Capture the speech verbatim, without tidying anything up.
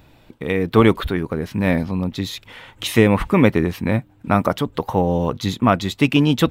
えー、努力というかですね、その自主規制も含めてですね、なんかちょっとこう自、まあ、自主的にちょっ